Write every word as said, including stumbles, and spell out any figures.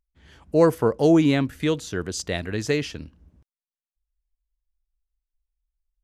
or for O E M field service standardization.